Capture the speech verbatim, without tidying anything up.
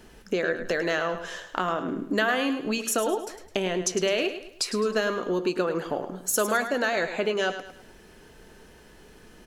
They're, they're now um, nine weeks old, and today, two of them will be going home. So Martha and I are heading up